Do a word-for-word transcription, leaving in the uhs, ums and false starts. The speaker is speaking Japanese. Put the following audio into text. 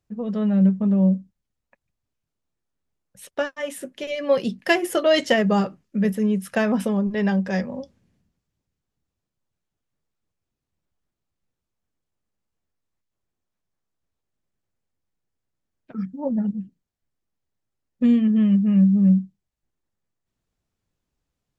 るほど、なるほど。スパイス系も一回揃えちゃえば別に使えますもんね、何回も。あ、そうなんです。うんうんうんうん。